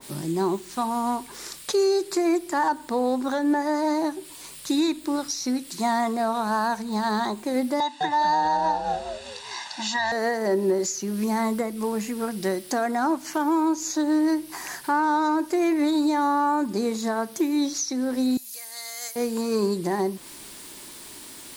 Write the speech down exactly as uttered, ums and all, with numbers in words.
Un enfant quitte ta pauvre mère, qui pour soutien n'aura rien que des pleurs. Je me souviens des beaux jours de ton enfance, en t'éveillant déjà tu souriais d'un